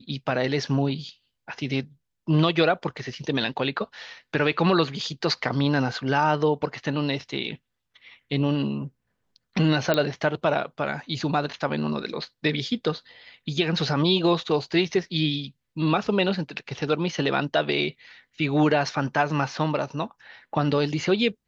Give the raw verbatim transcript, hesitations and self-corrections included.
y para él es muy así de, no llora porque se siente melancólico, pero ve cómo los viejitos caminan a su lado porque está en un, este, en un, en una sala de estar para, para, y su madre estaba en uno de los de viejitos, y llegan sus amigos, todos tristes, y más o menos entre que se duerme y se levanta ve figuras, fantasmas, sombras, ¿no? Cuando él dice, oye,